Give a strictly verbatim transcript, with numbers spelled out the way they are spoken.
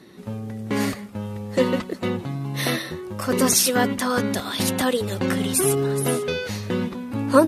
今年はとうとう一人のクリスマス。本